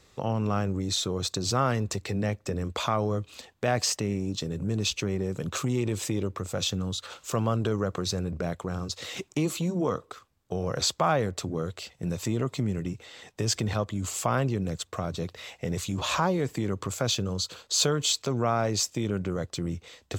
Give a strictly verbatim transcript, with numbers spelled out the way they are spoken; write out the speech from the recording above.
online resource designed to connect and empower backstage and administrative and creative theater professionals from underrepresented backgrounds. If you work or aspire to work in the theater community, this can help you find your next project. And if you hire theater professionals, search the Rise Theater Directory to